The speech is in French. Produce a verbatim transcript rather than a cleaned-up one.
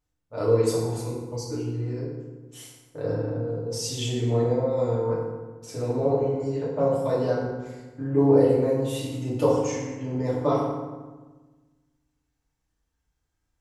Ah ouais, cent pour cent. Je pense que je vais, euh, si j'ai les moyens, euh, ouais. C'est vraiment une île incroyable. L'eau, elle est magnifique, des tortues de mer partout.